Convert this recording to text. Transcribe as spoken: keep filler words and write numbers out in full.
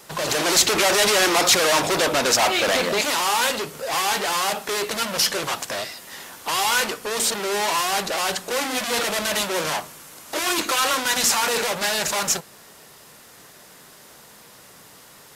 जर्नलिस्टों क्या है जी हमें मत छोड़ो, हम खुद अपना हिसाब करेंगे। देखिए आज आज आप पे इतना मुश्किल वक्त है, आज उस लो आज आज कोई मीडिया का बंदा नहीं बोल रहा, कोई कॉलम मैंने सारे मैंने इरफान से